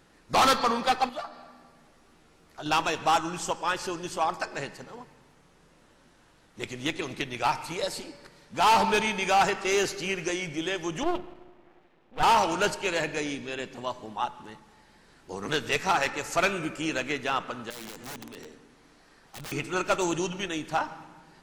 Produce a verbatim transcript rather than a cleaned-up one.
दौलत पर उनका कब्जा। अल्लामा इकबाल उन्नीस सौ पांच से उन्नीस सौ आठ तक रहे थे ना वो, लेकिन ये कि उनकी निगाह थी ऐसी, गाह मेरी निगाह तेज चीर गई दिले वजूद, गाह उलझ के रह गई मेरे तवहुमात में। उन्होंने देखा है कि फरंग की रगे जहां पंजाई मुझ में, अभी हिटलर का तो वजूद भी नहीं था,